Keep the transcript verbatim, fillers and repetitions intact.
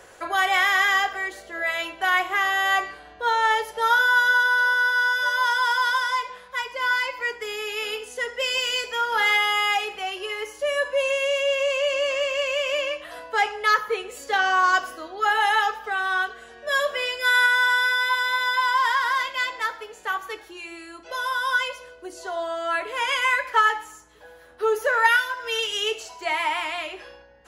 Whatever strength I had was gone. I died for things to be the way they used to be, but nothing stops the world from moving on, and nothing stops the cute boys with short haircuts who surround me each day.